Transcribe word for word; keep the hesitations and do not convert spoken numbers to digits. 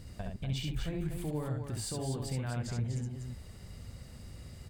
and she prayed for the soul of Saint Augustine. His,